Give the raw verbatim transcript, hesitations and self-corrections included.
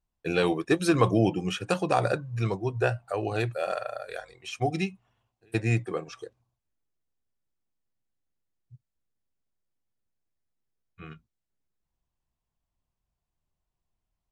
لو بتبذل مجهود ومش هتاخد على قد المجهود ده، او هيبقى يعني مش مجدي، هي دي بتبقى المشكله. مم.